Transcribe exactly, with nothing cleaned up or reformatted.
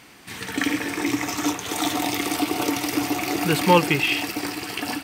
The small fish.